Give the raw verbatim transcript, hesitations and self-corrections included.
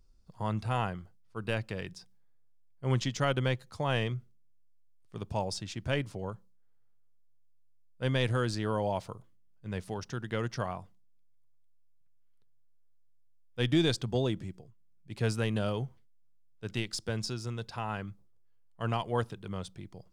on time for decades. And when she tried to make a claim for the policy she paid for, they made her a zero offer, and they forced her to go to trial. They do this to bully people because they know that the expenses and the time are not worth it to most people.